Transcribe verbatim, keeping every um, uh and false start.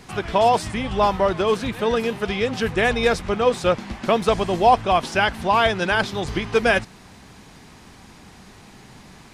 The call, Steve Lombardozzi filling in for the injured Danny Espinosa comes up with a walk-off sack fly, and the Nationals beat the Mets.